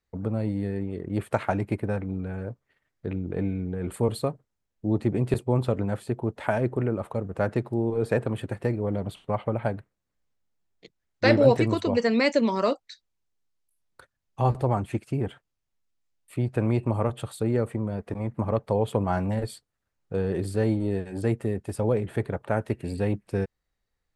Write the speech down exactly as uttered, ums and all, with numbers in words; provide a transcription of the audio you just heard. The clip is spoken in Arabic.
ربنا ي- يفتح عليكي كده ال- ال- ال- الفرصة، وتبقي انت سبونسر لنفسك وتحققي كل الافكار بتاعتك، وساعتها مش هتحتاجي ولا مصباح ولا حاجة، طيب ويبقى هو انت في كتب المصباح. لتنمية المهارات؟ اه طبعا في كتير. في تنمية مهارات شخصية، وفي م- تنمية مهارات تواصل مع الناس. آه، ازاي ازاي ت- تسوقي الفكرة بتاعتك، ازاي